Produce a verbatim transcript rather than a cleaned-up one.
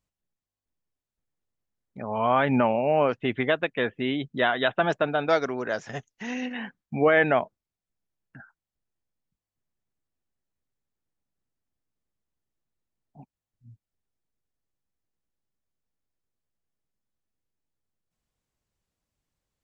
Ay, no, sí, fíjate que sí, ya, ya hasta me están dando agruras. Bueno,